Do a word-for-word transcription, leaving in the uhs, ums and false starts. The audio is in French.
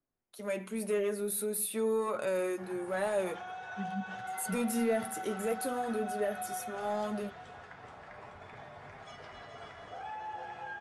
qui vont être plus des réseaux sociaux, euh, de voilà, euh, de diverti exactement, de divertissement, de